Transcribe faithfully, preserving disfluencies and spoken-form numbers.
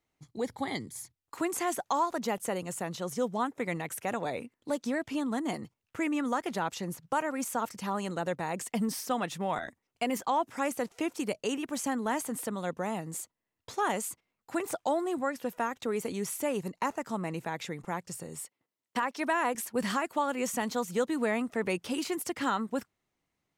with Quince. Quince has all the jet-setting essentials you'll want for your next getaway, like European linen, premium luggage options, buttery soft Italian leather bags, and so much more. And is all priced at fifty to eighty percent less than similar brands. Plus, Quince only works with factories that use safe and ethical manufacturing practices. Pack your bags with high-quality essentials you'll be wearing for vacations to come with